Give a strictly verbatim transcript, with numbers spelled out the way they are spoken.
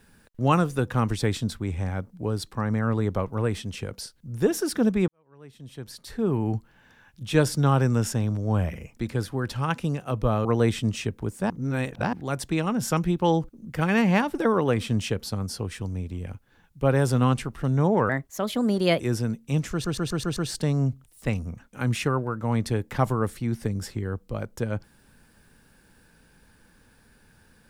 One of the conversations we had was primarily about relationships. This is going to be about relationships too, just not in the same way, because we're talking about relationship with that. that let's be honest, some people kind of have their relationships on social media. But as an entrepreneur, social media is an interesting thing. I'm sure we're going to cover a few things here, but uh,